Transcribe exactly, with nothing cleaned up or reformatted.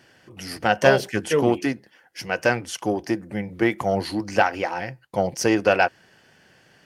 Je m'attends à ce que du côté, je m'attends du côté de Green Bay qu'on joue de l'arrière, qu'on tire de la